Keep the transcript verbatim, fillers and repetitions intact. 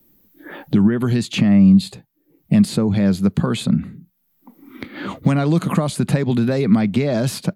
The river has changed, and so has the person. When I look across the table today at my guest,